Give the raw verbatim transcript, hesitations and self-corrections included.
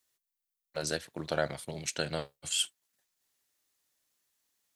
ازاي؟ في كله طالع مخنوق مش طايق نفسه.